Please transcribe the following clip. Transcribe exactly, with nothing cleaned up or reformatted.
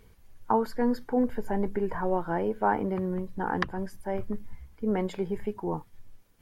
Ausgangspunkt für seine Bildhauerei war in den Münchner Anfangszeiten die menschliche Figur.